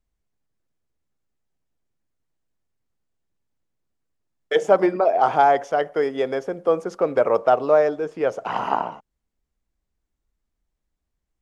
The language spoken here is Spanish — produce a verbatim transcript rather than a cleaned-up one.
Esa misma, ajá, exacto. Y en ese entonces con derrotarlo a él decías, ah,